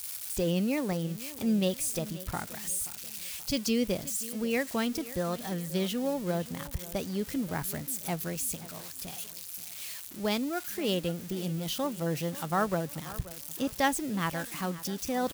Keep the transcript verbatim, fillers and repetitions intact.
stay in your lane, and make steady progress. To do this, we are going to build a visual roadmap that you can reference every single day. When we're creating the initial version of our roadmap, it doesn't matter how detailed